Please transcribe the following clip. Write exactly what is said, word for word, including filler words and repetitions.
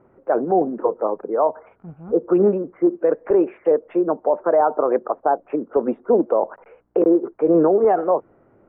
al mondo proprio, uh-huh. e quindi per crescerci non può fare altro che passarci il suo vissuto, e che noi al nostro